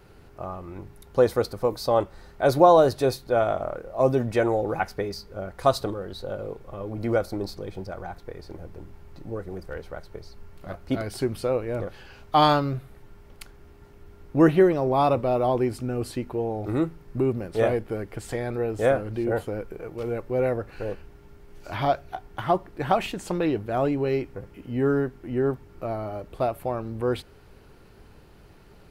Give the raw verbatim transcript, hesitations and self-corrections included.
um, place for us to focus on, as well as just uh, other general Rackspace uh, customers. Uh, uh, we do have some installations at Rackspace and have been working with various Rackspace uh, people. I assume so, yeah. yeah. Um, we're hearing a lot about all these NoSQL mm-hmm. movements, yeah. right? The Cassandras, yeah, the Dukes, sure. uh, whatever. Right. How how how should somebody evaluate right. your your uh, platform versus